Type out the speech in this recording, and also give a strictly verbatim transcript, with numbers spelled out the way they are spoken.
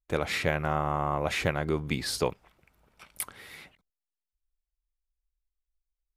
la scena, la scena che ho visto.